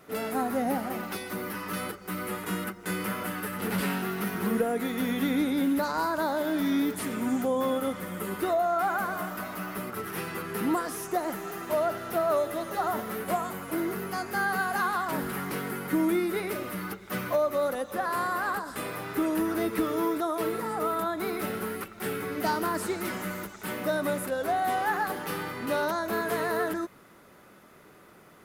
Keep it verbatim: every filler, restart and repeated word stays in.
裏切りならいつものことまして男と女なら恋に溺れた子猫のように騙し騙され流れる